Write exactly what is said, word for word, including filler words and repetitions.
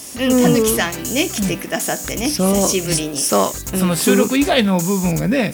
うん、たぬきさんね来てくださってね、うん、久しぶりにそう、うん、その収録以外の部分がね、